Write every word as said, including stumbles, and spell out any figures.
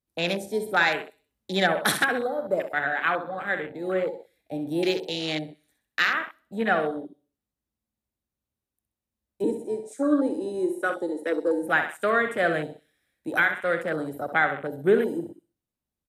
And it's just like, you know, I love that for her. I want her to do it and get it. And I, you know, it, it truly is something to say, because it's like storytelling, the art of storytelling is so powerful, because really